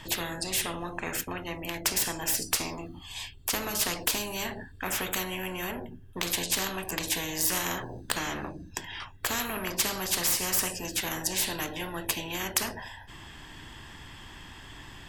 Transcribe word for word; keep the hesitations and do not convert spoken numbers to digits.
kilichoanzishwa mwaka elfu moja mia tisa na sitini. Chama cha Kenya African Union ndicho chama kilichoizaa KANU. KANU ni chama cha siasa kilichoanzishwa na Jomo Kenyatta